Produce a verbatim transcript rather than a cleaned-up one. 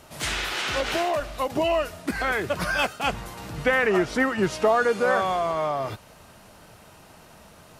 Abort! Abort! Hey, Danny, you see what you started there? Uh...